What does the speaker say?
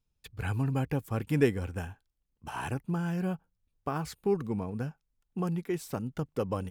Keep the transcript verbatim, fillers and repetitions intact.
भ्रमणबाट फर्किँदै गर्दा भारतमा आएर पासपोर्ट गुमाउँदा म निकै सन्तप्त बनेँ।